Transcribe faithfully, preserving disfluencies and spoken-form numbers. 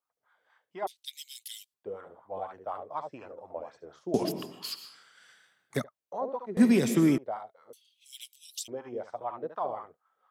Ja käyttöön vaaditaan asianomaisen suostumus. Ja on toki hyviä syitä, mediassa annetaan